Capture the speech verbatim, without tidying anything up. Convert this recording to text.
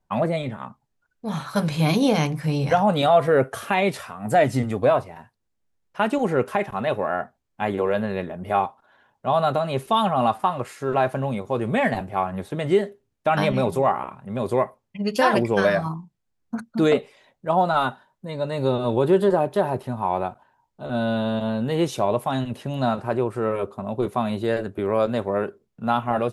两块钱一场。哇，很便宜哎，你可以。然后你要是开场再进就不要钱，他就是开场那会儿，哎，有人在这联票，然后呢，等你放上了，放个十来分钟以后就没人联票了，你就随便进。当然你也没有座儿啊，你没有座儿，你就站着那也无所谓啊。看啊。对，然后呢，那个那个，我觉得这还这还挺好的。呃，那些小的放映厅呢，它就是可能会放一些，比如说那会儿男孩儿都